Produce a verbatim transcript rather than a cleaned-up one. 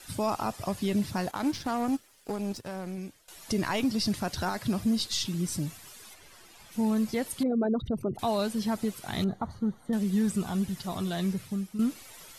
vorab auf jeden Fall anschauen und ähm, den eigentlichen Vertrag noch nicht schließen. Und jetzt gehen wir mal noch davon aus, ich habe jetzt einen absolut seriösen Anbieter online gefunden.